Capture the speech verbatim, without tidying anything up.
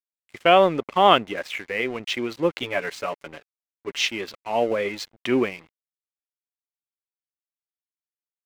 She fell in the pond yesterday when she was looking at herself in it, which she is always doing.